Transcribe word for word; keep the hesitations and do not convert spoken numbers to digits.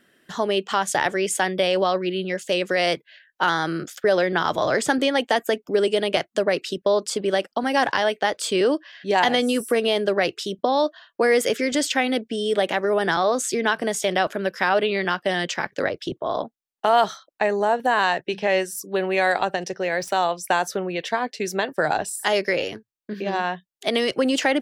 homemade pasta every Sunday while reading your favorite um, thriller novel or something like that's like really going to get the right people to be like, oh my God, I like that too. Yeah. And then you bring in the right people. Whereas if you're just trying to be like everyone else, you're not going to stand out from the crowd and you're not going to attract the right people. Oh, I love that, because when we are authentically ourselves, that's when we attract who's meant for us. I agree. Mm-hmm. Yeah. And when you try to